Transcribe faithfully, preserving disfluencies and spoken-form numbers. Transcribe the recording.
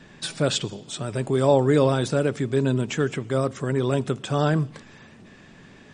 festivals. I think we all realize that if you've been in the Church of God for any length of time.